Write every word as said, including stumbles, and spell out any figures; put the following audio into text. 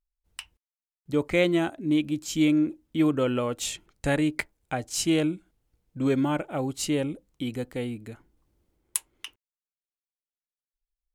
Jo-Kenya nigi chieng' yudo loch tarik achiel dwe mar auchiel higa ka higa.